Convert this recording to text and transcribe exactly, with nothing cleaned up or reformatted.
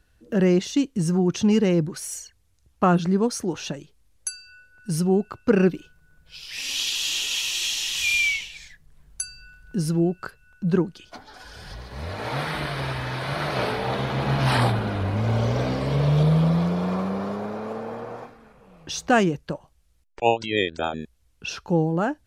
Reši zvučni rebus. Pažljivo slušaj. Zvuk prvi. Zvuk drugi. Šta je to? Pod jedan. Škola